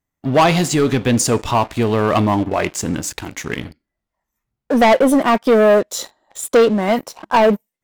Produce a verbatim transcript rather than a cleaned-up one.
Why has yoga been so popular among whites in this country? That is an accurate statement. I